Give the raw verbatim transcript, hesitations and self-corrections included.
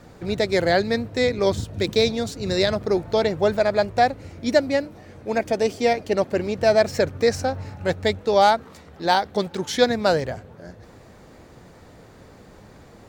Permita que realmente los pequeños y medianos productores vuelvan a plantar y también una estrategia que nos permita dar certeza respecto a la construcción en madera.